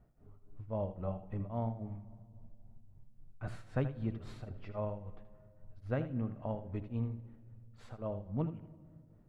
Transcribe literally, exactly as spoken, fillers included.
والا امام از سید السجاد زین العابدین سلام